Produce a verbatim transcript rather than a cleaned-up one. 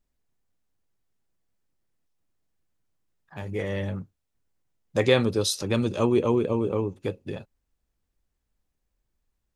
حاجة. ده جامد يا اسطى، جامد قوي قوي قوي قوي بجد يعني.